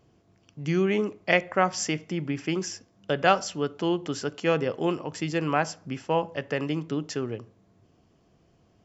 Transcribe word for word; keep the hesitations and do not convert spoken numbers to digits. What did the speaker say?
during aircraft safety briefings adults were told to secure their own oxygen mask before attending to children